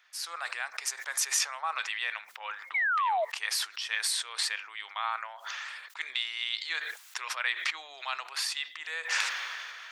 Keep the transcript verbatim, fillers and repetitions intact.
Suona che anche se pensi che sia umano ti viene un po' il dubbio che è successo, se è lui umano, quindi io te lo farei più umano possibile,